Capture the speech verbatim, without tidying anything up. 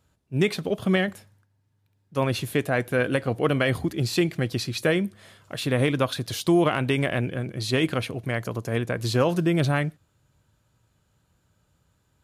niks hebt opgemerkt, dan is je fitheid uh, lekker op orde en ben je goed in sync met je systeem. Als je de hele dag zit te storen aan dingen en, en zeker als je opmerkt dat het de hele tijd dezelfde dingen zijn,